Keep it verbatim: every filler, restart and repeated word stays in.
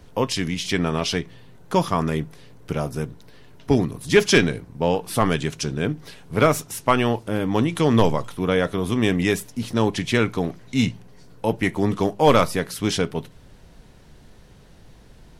Oczywiście na naszej kochanej Pradze Północ. Dziewczyny, bo same dziewczyny, wraz z panią Moniką Nowak, która jak rozumiem jest ich nauczycielką i opiekunką oraz jak słyszę pod